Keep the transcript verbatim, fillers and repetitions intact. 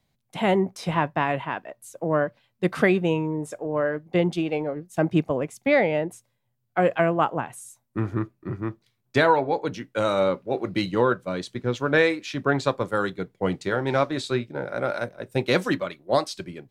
tend to have bad habits, or the cravings or binge eating, or some people experience, are, are a lot less. Mm-hmm, mm-hmm. Daryl, what would you, uh, what would be your advice? Because Renee, she brings up a very good point here. I mean, obviously, you know, I, I think everybody wants to be in